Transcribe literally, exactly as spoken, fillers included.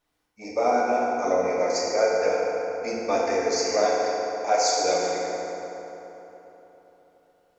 i va anar a la Universitat de Witwatersrand a Sud-àfrica.